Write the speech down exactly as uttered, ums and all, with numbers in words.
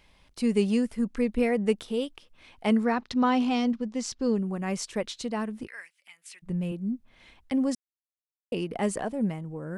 To the youth who prepared the cake and wrapped my hand with the spoon when I stretched it out of the earth, answered the maiden, and was afraid as other men were